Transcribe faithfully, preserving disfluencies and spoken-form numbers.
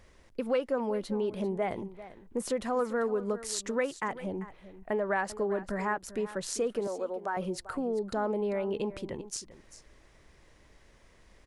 If Wakem were to meet him then, Mister Tulliver would look straight at him, and the rascal would perhaps be forsaken a little by his cool, domineering impudence.